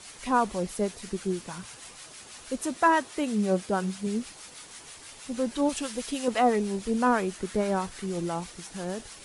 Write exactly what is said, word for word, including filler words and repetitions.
The cowboy said to the Gruagach, "It's a bad thing you have done, Hugh, for the daughter of the King of Erin will be married the day after your laugh is heard."